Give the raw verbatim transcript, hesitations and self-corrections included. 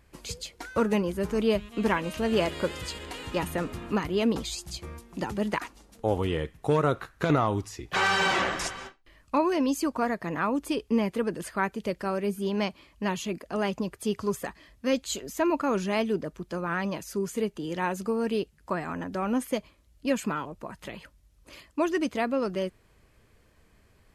Organizator je Branislav Jerković. Ja sam Marija Mišić. Dobar dan. Ovo je Korak ka nauci. Ovu emisiju Koraka nauci ne treba da shvatite kao rezime našeg letnjeg ciklusa, već samo kao želju da putovanja, susreti i razgovori koje ona donose još malo potraju. Možda bi trebalo da je